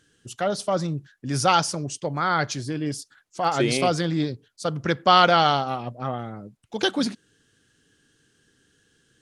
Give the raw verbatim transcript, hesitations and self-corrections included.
Os caras fazem, eles assam os tomates, eles, fa eles fazem ali, sabe, prepara a, a, a, qualquer coisa que